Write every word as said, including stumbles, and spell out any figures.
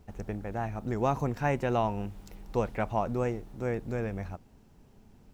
อาจจะเป็นไปได้ครับหรือว่าคนไข้จะลองตรวจกระเพาะด้วยด้วยด้วยเลยไหมครับ